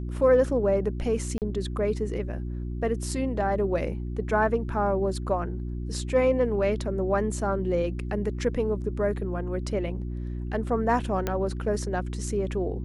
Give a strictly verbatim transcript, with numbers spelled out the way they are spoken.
For a little way the pace seemed as great as ever, but it soon died away. The driving power was gone. The strain and weight on the one sound leg and the tripping of the broken one were telling, and from that on I was close enough to see it all.